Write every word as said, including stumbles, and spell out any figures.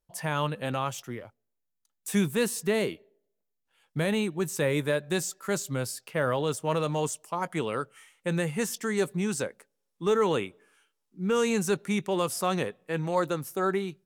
town in Austria. To this day, many would say that this Christmas carol is one of the most popular in the history of music. Literally, millions of people have sung it in more than thirty